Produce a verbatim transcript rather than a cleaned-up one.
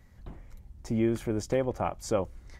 to use for this tabletop. So